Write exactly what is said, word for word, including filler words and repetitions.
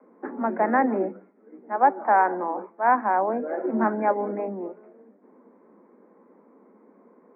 magana ane na batanu bahawe impamyabumenyi